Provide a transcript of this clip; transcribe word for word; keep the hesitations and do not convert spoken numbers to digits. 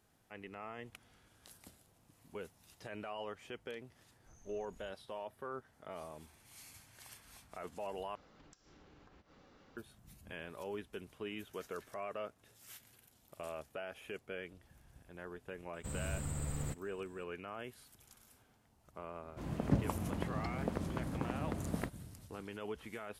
ninety-nine with ten dollars shipping or best offer. Um, I've bought a lot and always been pleased with their product. Uh, fast shipping and everything like that. Really, really nice. Uh, give them a try. Check them out. Let me know what you guys